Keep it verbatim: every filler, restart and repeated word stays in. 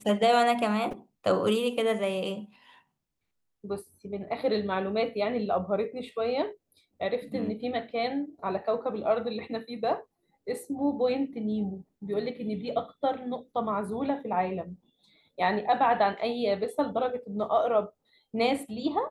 تصدقي وانا كمان. طب قولي لي كده زي ايه؟ بصي، من اخر المعلومات يعني اللي ابهرتني شويه، عرفت ان مم. في مكان على كوكب الارض اللي احنا فيه ده اسمه بوينت نيمو. بيقولك ان دي اكتر نقطه معزوله في العالم، يعني ابعد عن اي يابسه، لدرجه ان اقرب ناس ليها